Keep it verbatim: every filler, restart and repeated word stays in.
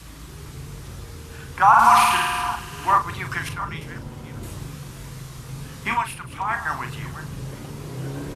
God wants to work with you concerning you. He wants to partner with you.